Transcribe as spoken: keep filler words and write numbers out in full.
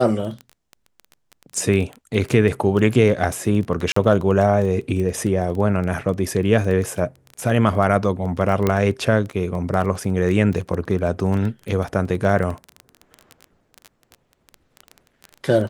Anda. Sí, es que descubrí que así, porque yo calculaba de- y decía, bueno, en las roticerías debe sa- sale más barato comprarla hecha que comprar los ingredientes, porque el atún es bastante caro. Claro.